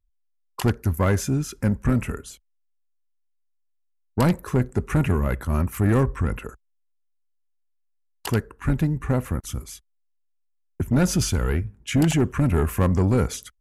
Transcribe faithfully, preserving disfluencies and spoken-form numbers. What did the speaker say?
Click Devices and Printers. Right-click the printer icon for your printer. Click Printing Preferences. If necessary, choose your printer from the list.